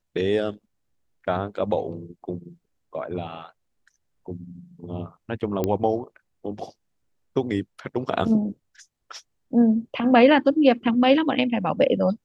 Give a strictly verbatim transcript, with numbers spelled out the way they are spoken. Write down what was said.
để ờ, cả cả bộ cùng gọi là cùng ờ, nói chung là qua môn á, qua môn tốt nghiệp đúng hạn. Ừ. Ừ. Tháng mấy là tốt nghiệp, tháng mấy là bọn em phải bảo vệ rồi?